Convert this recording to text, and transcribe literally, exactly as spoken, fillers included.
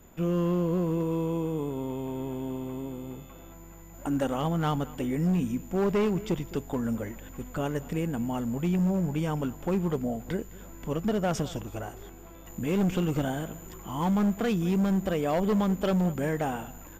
அந்த ராமநாமத்தை எண்ணி இப்போதே உச்சரித்துக் கொள்ளுங்கள். பிற்காலத்திலே நம்மால் முடியுமோ முடியாமல் போய்விடுமோ என்று புரந்தரதாசர் சொல்கிறார். மேலும் சொல்லுகிறார், ஆமந்திர ஈமந்திர யாவது மந்திரமு ಬೇಡ,